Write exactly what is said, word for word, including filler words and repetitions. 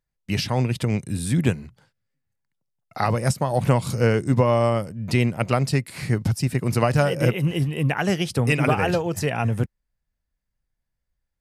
Wir schauen Richtung Süden. Aber erstmal auch noch äh, über den Atlantik, Pazifik und so weiter. Äh, in, in, in alle Richtungen, in über alle, alle Ozeane wird